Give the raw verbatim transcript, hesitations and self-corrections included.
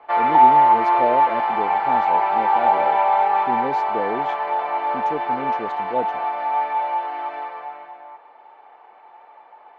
A meeting was called at the Dover Castle, North Adelaide, to enlist those who took an interest in bloodshed.